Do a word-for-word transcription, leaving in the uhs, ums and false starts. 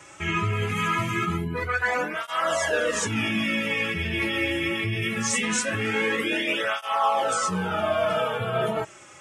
心是你要